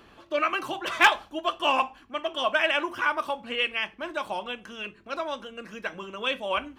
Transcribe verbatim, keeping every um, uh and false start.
ตัวนั้นมันครบแล้วกูประกอบมันประกอบได้แล้วลูกค้ามาคอมเพลนไงไม่ต้องจะขอเงินคืนมันต้องเอาเงินคืนจากมึงนะเว้ยฝน